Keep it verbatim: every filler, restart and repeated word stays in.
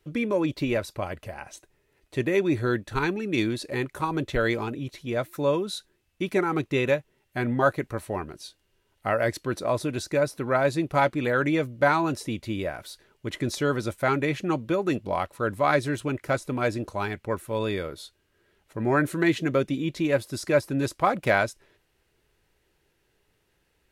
B M O E T Fs podcast. Today we heard timely news and commentary on E T F flows, economic data, and market performance. Our experts also discussed the rising popularity of balanced E T Fs, which can serve as a foundational building block for advisors when customizing client portfolios. For more information about the E T Fs discussed in this podcast,